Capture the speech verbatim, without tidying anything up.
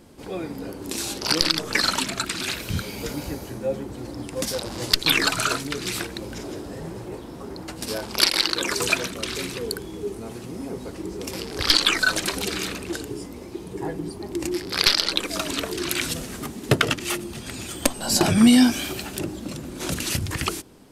Powiem tak, jedno, to mi się przydarzył przez usługę, a to nie jak nawet nie miał takiej zabawy. Nasaan miya?